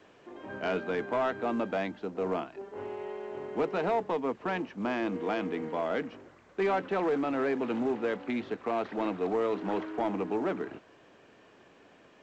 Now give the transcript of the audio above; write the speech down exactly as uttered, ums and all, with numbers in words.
as they park on the banks of the Rhine. With the help of a French manned landing barge, the artillerymen are able to move their piece across one of the world's most formidable rivers.